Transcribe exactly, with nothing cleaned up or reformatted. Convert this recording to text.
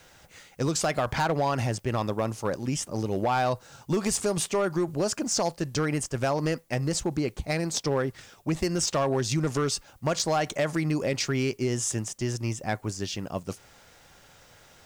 It looks like our Padawan has been on the run for at least a little while. Lucasfilm Story Group was consulted during its development, and this will be a canon story within the Star Wars universe, much like every new entry is since Disney's acquisition of the